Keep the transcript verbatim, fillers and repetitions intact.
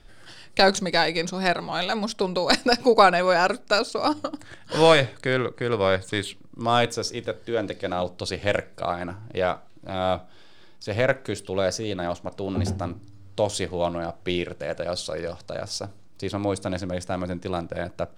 Käykö mikä ikin sun hermoille? Musta tuntuu, että kukaan ei voi ärsyttää sua. Voi, kyllä, kyllä voi. Siis mä itse asiassa itse työntekijänä ollut tosi herkkä aina. Ja ää, se herkkyys tulee siinä, jos mä tunnistan tosi huonoja piirteitä jossain johtajassa. Siis mä muistan esimerkiksi tämmöisen tilanteen, että